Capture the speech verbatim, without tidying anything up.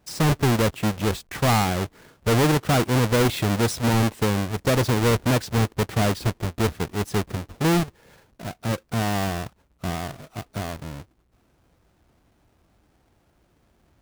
something that you just try. But we're going to try innovation this month, and if that doesn't work, next month we'll try something different. It's a complete uh, uh, uh, uh, um,